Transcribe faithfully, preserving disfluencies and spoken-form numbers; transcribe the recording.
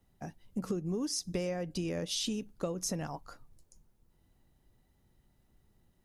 include moose, bear, deer, sheep, goats, and elk.